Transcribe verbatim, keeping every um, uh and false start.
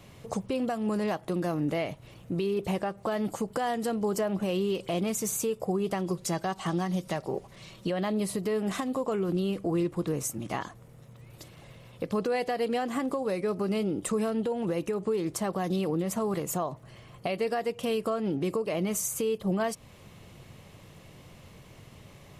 국빈 방문을 앞둔 가운데 미 백악관 국가안전보장회의 엔에스씨 고위 당국자가 방한했다고 연합뉴스 등 한국 언론이 오일 보도했습니다. 보도에 따르면 한국 외교부는 조현동 외교부 일 차관이 오늘 서울에서 에드가드 케이건 미국 엔에스씨 동아